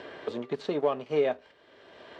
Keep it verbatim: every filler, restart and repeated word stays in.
And you can see one here